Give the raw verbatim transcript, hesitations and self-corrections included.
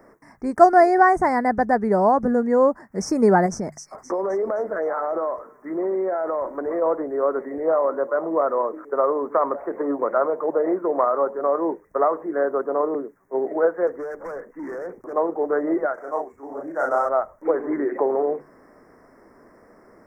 ဒီကုန်သွယ်ရေးပိုင်းဆိုင်ရာနဲ့ပတ်သက်ပြီးတော့ဘယ်လိုမျိုးရှိနေပါလဲရှင်ကုန်သွယ်ရေးပိုင်းဆိုင်ရာကတော့ဒီနေ့ကတော့မနေ့ရောဒီနေ့ရောဒီနေ့ရောလက်ပတ်မှုကတော့ကျွန်တော်တို့စမဖြစ်သေးဘူးပေါ့ဒါပေမဲ့ကုန်သွယ်ရေးဆိုမှာတော့ကျွန်တော်တို့ဘယ်လောက်ရှိလဲဆိုတော့ကျွန်တော်တို့ဟို O S F ကျွဲဖွဲ့ရှိတယ်ကျွန်တော်တို့ကုန်သွယ်ရေးရာကျွန်တော်တို့ဒီဌာနကဖွဲ့စည်းတွေအကုန်လုံး